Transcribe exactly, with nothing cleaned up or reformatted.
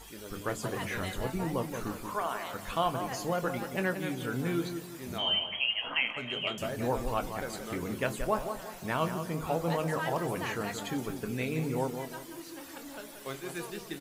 Progressive Insurance. What do you love true crime or comedy, celebrity, interviews, or news? No. Your podcast queue. And guess what? Now you can call them on your auto insurance too with the name your...